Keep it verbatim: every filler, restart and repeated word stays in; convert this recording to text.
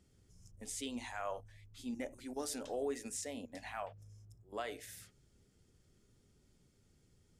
and seeing how he ne- he wasn't always insane, and how life